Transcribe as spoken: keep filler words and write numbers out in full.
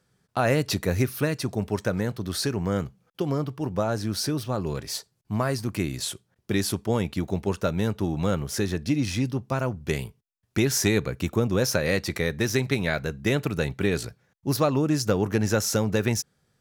A ética reflete o comportamento do ser humano, tomando por base os seus valores. Mais do que isso, pressupõe que o comportamento humano seja dirigido para o bem. Perceba que quando essa ética é desempenhada dentro da empresa, os valores da organização devem ser